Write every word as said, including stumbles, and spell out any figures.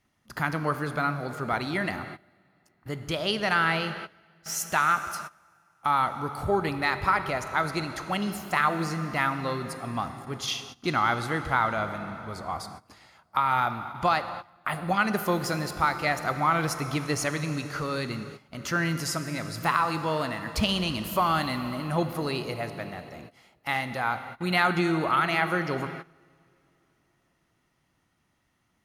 Content warfare has been on hold for about a year now. The day that I stopped uh, recording that podcast, I was getting twenty thousand downloads a month, which, you know, I was very proud of and was awesome. Um, but I wanted to focus on this podcast. I wanted us to give this everything we could and, and turn it into something that was valuable and entertaining and fun, and, and hopefully it has been that thing. And uh, we now do, on average, over